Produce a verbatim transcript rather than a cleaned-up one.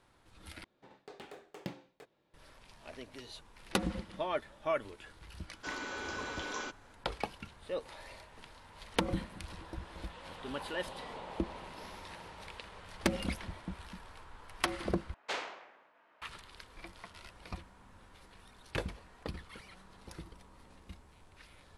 I think this is hard hardwood. So, not too much left.